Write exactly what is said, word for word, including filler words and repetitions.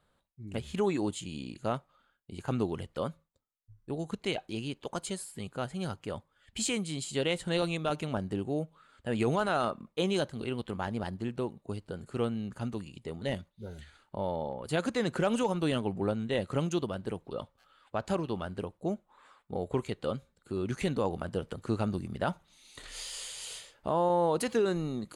그러니까 음. 히로이 오지가 이제 감독을 했던 요거 그때 얘기 똑같이 했었으니까 생략할게요. 피씨 엔진 시절에 천해강의 마경 만들고 그다음에 영화나 애니 같은 거 이런 것들을 많이 만들고 했던 그런 감독이기 때문에 네. 어 제가 그때는 그랑조 감독이라는 걸 몰랐는데 그랑조도 만들었고요. 와타루도 만들었고 뭐 그렇게 했던 그 류켄도 하고 만들었던 그 감독입니다. 어 어쨌든